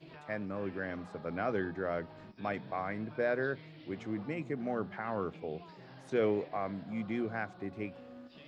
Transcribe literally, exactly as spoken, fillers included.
ten milligrams of another drug might bind better, which would make it more powerful. So um, you do have to take